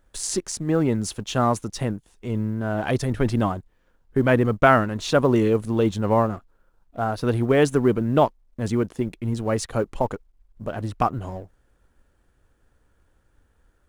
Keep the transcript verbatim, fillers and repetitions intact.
six millions for Charles the Tenth in uh, eighteen twenty-nine, who made him a baron and chevalier of the Legion of Honor, uh, so that he wears the ribbon not, as you would think, in his waistcoat pocket, but at his buttonhole.